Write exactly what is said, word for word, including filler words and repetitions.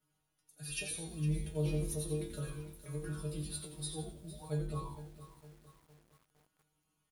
А сейчас он имеет уважение позволить так. Вы приходите, что по слову ухайта.